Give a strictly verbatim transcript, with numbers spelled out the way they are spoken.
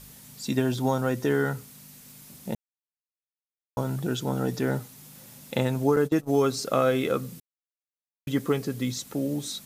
See, there's one right there, and one, there's one right there. And what I did was I uh, three D printed these spools